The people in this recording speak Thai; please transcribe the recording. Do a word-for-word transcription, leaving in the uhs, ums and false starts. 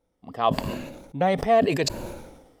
ครับนายแพทย์เอก